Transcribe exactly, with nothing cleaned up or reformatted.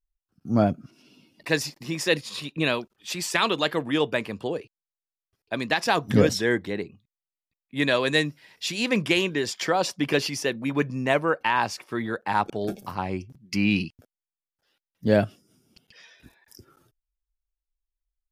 Right. Because he said, she, you know, she sounded like a real bank employee. I mean, that's how good yes. they're getting. You know, and then she even gained his trust because she said, we would never ask for your Apple I D. Yeah.